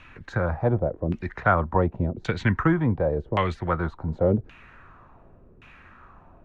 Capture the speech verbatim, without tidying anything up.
uh, ahead of that front, the cloud breaking up. So it's an improving day as far as the weather is concerned.